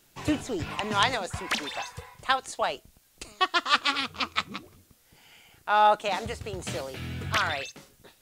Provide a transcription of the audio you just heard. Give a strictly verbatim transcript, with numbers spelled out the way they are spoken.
Toot sweet. I know, I know it's toot sweet, but tout sweet. Okay, I'm just being silly. All right.